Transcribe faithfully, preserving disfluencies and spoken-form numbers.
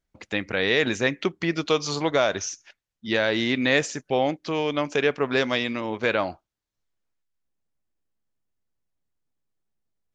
que tem para eles é entupido todos os lugares. E aí, nesse ponto, não teria problema aí no verão.